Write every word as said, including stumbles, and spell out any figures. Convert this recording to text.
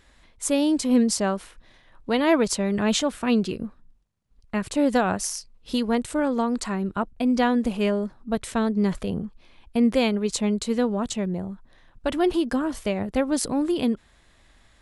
saying to himself, "When I return, I shall find you." After thus, he went for a long time up and down the hill, but found nothing, and then returned to the watermill. But when he got there, there was only an